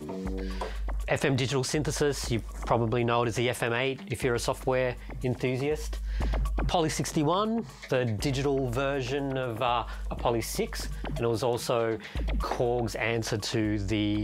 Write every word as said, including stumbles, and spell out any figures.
F M digital synthesis, you probably know it as the F M eight if you're a software enthusiast. Poly sixty-one, the digital version of uh, a Poly six, and it was also Korg's answer to the